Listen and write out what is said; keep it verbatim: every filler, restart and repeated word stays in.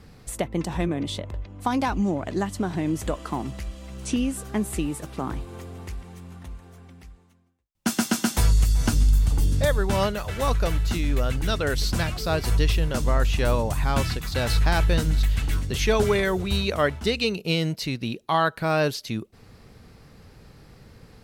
Step into home ownership. Find out more at latimer homes dot com. T's and C's apply. Hey everyone, welcome to another snack-size edition of our show, How Success Happens, the show where we are digging into the archives to